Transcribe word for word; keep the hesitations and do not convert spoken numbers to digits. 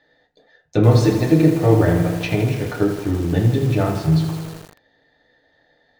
The most significant program of change occurred through Lyndon Johnson's